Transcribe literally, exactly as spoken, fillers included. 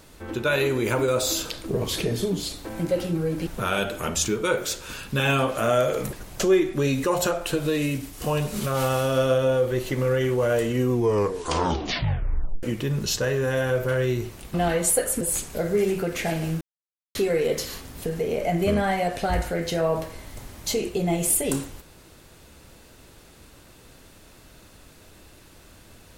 Today we have with us Ross Kessels and Vicky Maruby. And I'm Stuart Burks. Now, uh, we we got up to the point, uh, Vicky Marie, where you were you didn't stay there very. No, six was a really good training period for there, and then mm. I applied for a job to N A C.